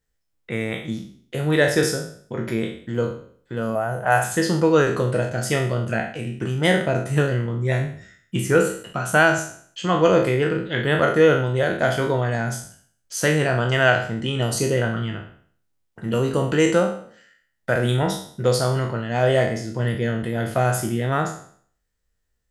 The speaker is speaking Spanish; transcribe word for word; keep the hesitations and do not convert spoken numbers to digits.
Eh, y es muy gracioso porque lo, lo ha- haces un poco de contrastación contra el primer partido del Mundial. Y si vos pasás, yo me acuerdo que vi el, el primer partido del Mundial cayó como a las seis de la mañana de Argentina o siete de la mañana. Lo vi completo, perdimos dos a uno con Arabia, que se supone que era un rival fácil y demás.